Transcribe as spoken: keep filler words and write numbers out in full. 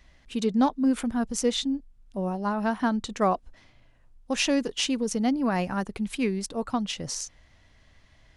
She did not move from her position, or allow her hand to drop, or show that she was in any way either confused or conscious.